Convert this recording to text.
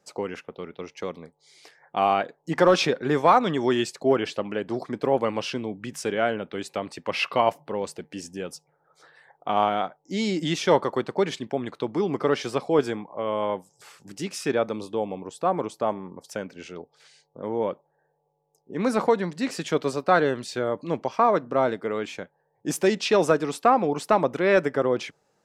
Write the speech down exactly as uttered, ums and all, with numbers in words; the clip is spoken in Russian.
с кореш, который тоже черный. А, и, короче, Ливан, у него есть кореш, там, блядь, двухметровая машина убийца реально, то есть там, типа, шкаф просто пиздец. А, и еще какой-то кореш, не помню, кто был. Мы, короче, заходим э, в, в Дикси рядом с домом Рустама. Рустам в центре жил. Вот. И мы заходим в Дикси, что-то затариваемся, ну, похавать брали, короче. И стоит чел сзади Рустама, у Рустама дреды, короче.